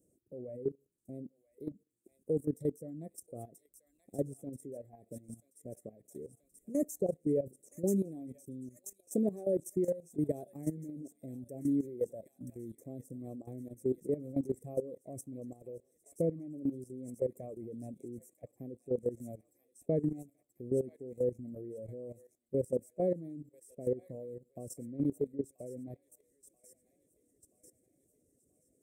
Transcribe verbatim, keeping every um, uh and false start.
away, and it overtakes our next spot. I just don't see that happening. That's why it's here. Next up, we have twenty nineteen. Some of the highlights here, we got Ironman and Dummy. We get the, the Quantum Realm Ironman suit. We have Avengers Tower, awesome little model. Spider-Man in the museum breakout. We get Net Boots, a kind of cool version of Spider-Man. A really cool version of Maria Hill. With a Spider-Man, Spider-Crawler, awesome minifigure, Spider-Mech.